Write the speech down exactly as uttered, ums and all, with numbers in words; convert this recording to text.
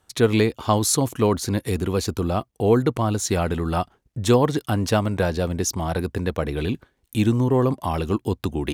മാഞ്ചെസ്റ്ററിലെ house of ലോർഡ്സിന് എതിർവശത്തുള്ള old palace യാർഡിലുള്ള George അഞ്ചാമൻ രാജാവിന്റെ സ്മാരകത്തിന്റെ പടികളിൽ ഇരുന്നൂറോളം ആളുകൾ ഒത്തുകൂടി.